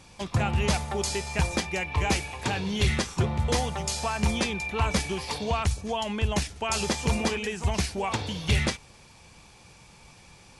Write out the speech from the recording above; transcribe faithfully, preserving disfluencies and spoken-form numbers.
En carré à côté de Cassigaga et de Cagné, le haut du panier, une place de choix. Quoi, on mélange pas le saumon et les anchois. Pillettes.